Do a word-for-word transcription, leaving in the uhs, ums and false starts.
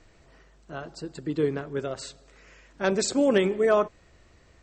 uh, to, to be doing that with us. And this morning we are